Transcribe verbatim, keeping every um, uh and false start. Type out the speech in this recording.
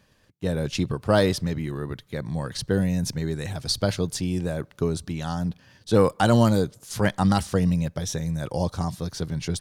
get a cheaper price. Maybe you were able to get more experience. Maybe they have a specialty that goes beyond. So I don't want to, fra- I'm not framing it by saying that all conflicts of interest